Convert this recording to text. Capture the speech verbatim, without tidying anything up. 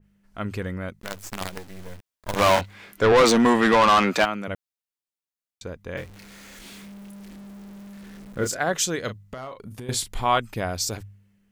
I'm kidding, that that's not it either. Although, there was a movie going on in town that I that day. It was actually about this podcast. I've